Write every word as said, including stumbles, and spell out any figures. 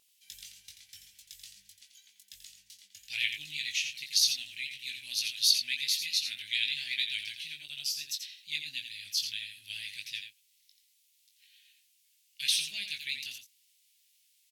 Արևգուն երեքշաբթի քսան ապրիլ երկու հազար քսանմեկ էս պի էս ռադիոգյանի հայրետ այդակիրը պատրաստեց և գնեպեացուն է Վահե Կաթև։ Այսօրվա այդակրի